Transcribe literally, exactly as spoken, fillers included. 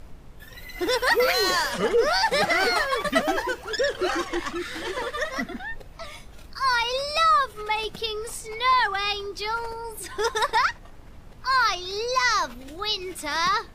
I love making snow angels. I love winter.